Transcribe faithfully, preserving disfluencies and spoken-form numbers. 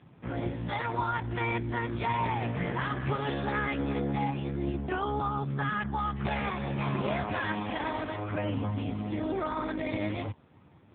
What makes a jack? I push like a daisy through all sidewalk cracks. Yes, I'm kinda crazy, still running.